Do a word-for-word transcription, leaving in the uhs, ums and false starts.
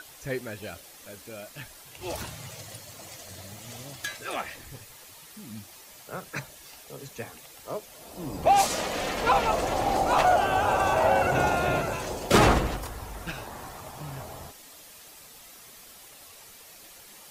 Tape measure. Let's do it. hmm. Oh, that was jammed. Oh. Hmm. Oh!